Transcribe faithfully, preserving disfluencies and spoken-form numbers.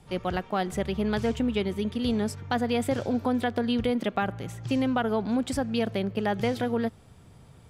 por la cual se rigen más de ocho millones de inquilinos, pasaría a ser un contrato libre entre partes. Sin embargo, muchos advierten que la desregulación